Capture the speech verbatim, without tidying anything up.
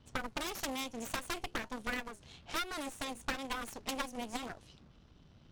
para o preenchimento de sessenta e quatro vagas remanescentes para ingresso em dois mil e dezenove.